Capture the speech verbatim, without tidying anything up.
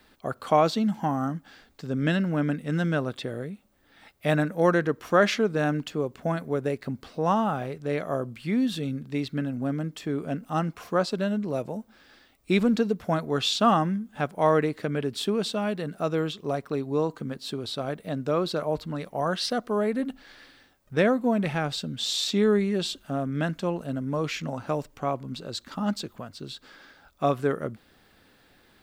are causing harm to the men and women in the military, and in order to pressure them to a point where they comply, they are abusing these men and women to an unprecedented level, even to the point where some have already committed suicide and others likely will commit suicide. And those that ultimately are separated, they're going to have some serious uh, mental and emotional health problems as consequences of their abuse.